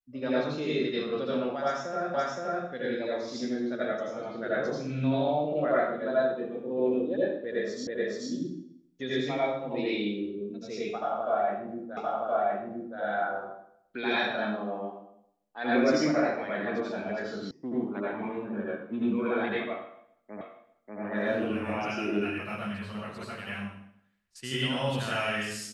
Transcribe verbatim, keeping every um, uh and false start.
Digamos que de pronto no pasta, pasta, pero digamos sí me gusta la pasta más que el arroz. No como para comerla de pronto todos los días, pero, pero sí. Yo soy más como de, no sé, papa, yuca, papa, yuca, plátano, algo así para acompañar los almuerzos. Uh, la comida en general. Y luego la arepa. Sí, no, o sea, es